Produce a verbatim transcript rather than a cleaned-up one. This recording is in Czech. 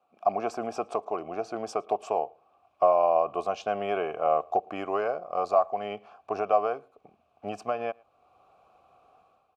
a může si vymyslet cokoliv. Může si vymyslet to, co do značné míry kopíruje zákonný požadavek, nicméně